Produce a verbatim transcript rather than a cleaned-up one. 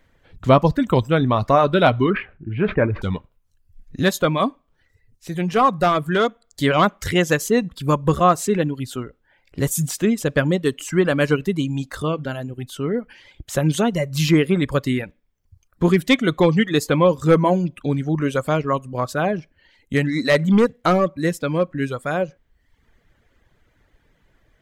qui va apporter le contenu alimentaire de la bouche jusqu'à l'estomac. L'estomac, c'est une genre d'enveloppe qui est vraiment très acide qui va brasser la nourriture. L'acidité, ça permet de tuer la majorité des microbes dans la nourriture, puis ça nous aide à digérer les protéines. Pour éviter que le contenu de l'estomac remonte au niveau de l'œsophage lors du brassage, il y a une, la limite entre l'estomac et l'œsophage.